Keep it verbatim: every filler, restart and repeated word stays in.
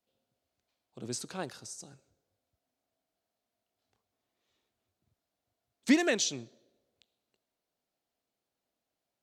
Oder willst du kein Christ sein? Viele Menschen